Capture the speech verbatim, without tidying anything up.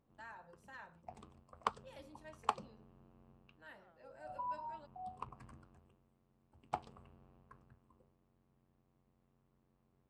confortável, sabe? E aí a gente vai seguindo, né? Eu, eu, eu, eu, eu...